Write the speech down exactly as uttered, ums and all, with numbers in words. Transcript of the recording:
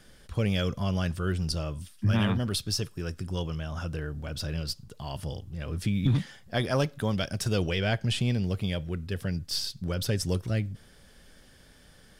putting out online versions of, mm-hmm. and I remember specifically like the Globe and Mail had their website and it was awful. You know, if you, mm-hmm. I, I like going back to the Wayback Machine and looking up what different websites looked like.